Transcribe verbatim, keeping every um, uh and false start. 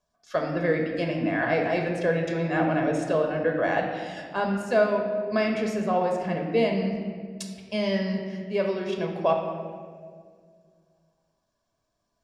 from the very beginning there. I, I even started doing that when I was still an undergrad. Um, so my interest has always kind of been in the evolution of cooperative